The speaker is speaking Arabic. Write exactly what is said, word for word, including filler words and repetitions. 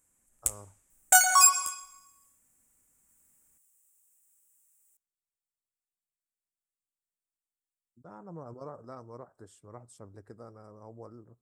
اه. لا انا ما ما رح- لا ما رحتش ما رحتش قبل كده. انا هو